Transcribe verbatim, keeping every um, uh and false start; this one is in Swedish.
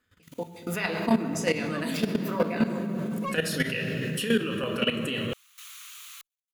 Och välkommen säger jag med den här frågan. Tack så mycket. Kul att prata LinkedIn.